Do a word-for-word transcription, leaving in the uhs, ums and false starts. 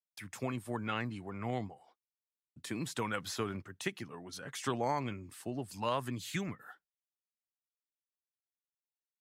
through twenty-four ninety were normal. The Tombstone episode in particular was extra long and full of love and humor.